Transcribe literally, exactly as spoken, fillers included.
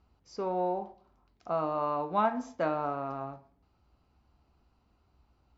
so uh once the